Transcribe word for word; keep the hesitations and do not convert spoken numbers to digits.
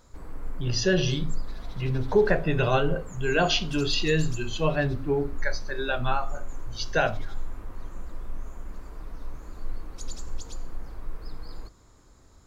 Il s'agit d'une cocathédrale de l'archidiocèse de Sorrento-Castellammare di Stabia.